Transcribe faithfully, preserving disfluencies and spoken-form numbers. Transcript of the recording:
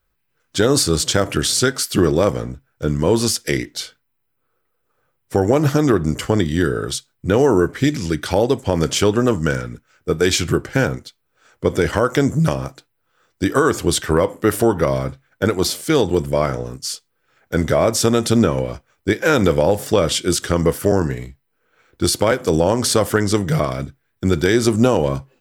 Genesis chapter six through eleven, and Moses eight. For one hundred and twenty years, Noah repeatedly called upon the children of men that they should repent, but they hearkened not. The earth was corrupt before God, and it was filled with violence. And God said unto Noah, The end of all flesh is come before me. Despite the long sufferings of God, in the days of Noah,